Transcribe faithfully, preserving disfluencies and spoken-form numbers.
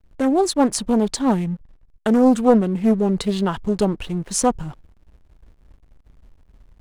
There was once upon a time an old woman who wanted an apple dumpling for supper.